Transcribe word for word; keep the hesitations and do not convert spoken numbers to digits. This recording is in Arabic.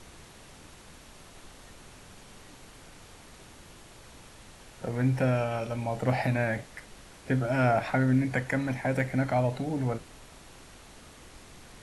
طب انت لما تروح هناك تبقى حابب ان انت تكمل حياتك هناك على طول ولا